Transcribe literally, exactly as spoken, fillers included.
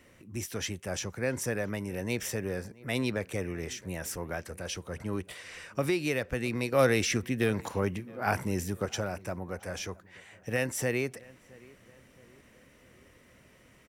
biztosítások rendszere, mennyire népszerű ez, mennyibe kerül és milyen szolgáltatásokat nyújt. A végére pedig még arra is jut időnk, hogy átnézzük a családtámogatások rendszerét.